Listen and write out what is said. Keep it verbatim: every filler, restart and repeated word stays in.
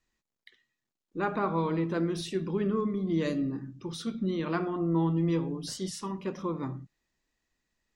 La parole est à Monsieur Bruno Millienne, pour soutenir l'amendement numéro six cent quatre-vingts.